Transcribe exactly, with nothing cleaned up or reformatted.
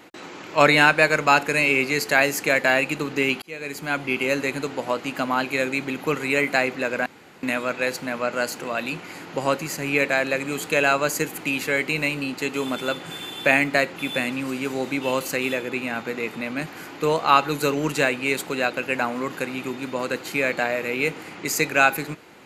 और यहाँ पे अगर बात करें एजे स्टाइल्स के अटायर की तो देखिए अगर इसमें आप डिटेल देखें तो बहुत ही कमाल की लग रही है, बिल्कुल रियल टाइप लग रहा है, नेवर रेस्ट नेवर रस्ट वाली बहुत ही सही अटायर लग रही है। उसके अलावा सिर्फ टी शर्ट ही नहीं, नीचे जो मतलब पैंट टाइप की पहनी हुई है वो भी बहुत सही लग रही है यहाँ पे देखने में। तो आप लोग ज़रूर जाइए इसको जा कर के डाउनलोड करिए क्योंकि बहुत अच्छी अटायर है ये। इससे ग्राफिक्स